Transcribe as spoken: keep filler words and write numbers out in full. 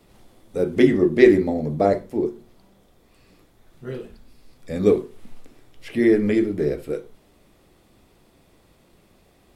that beaver bit him on the back foot. Really? And look, scared me to death. That